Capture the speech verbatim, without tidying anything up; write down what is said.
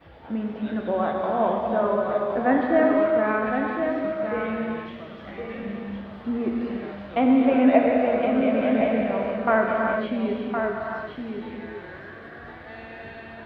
maintainable at all. So eventually I would crash, mute anything and everything, and, and, and, and, you know, carbs, cheese, carbs, cheese.